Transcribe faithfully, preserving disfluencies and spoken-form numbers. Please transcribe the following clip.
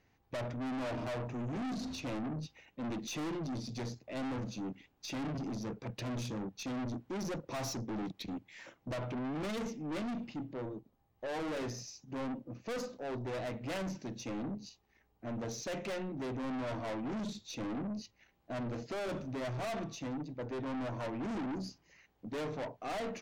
but we know how to use change, and the change is just energy. Change is a potential. Change is a possibility. But many, many people always don't, first of all, they're against the change, and the second, they don't know how to use change, and the third, they have change, but they don't know how to use. Therefore, I